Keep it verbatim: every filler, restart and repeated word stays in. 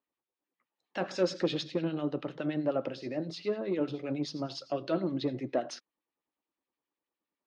Taxes que gestionen el Departament de la Presidència i els organismes autònoms i entitats.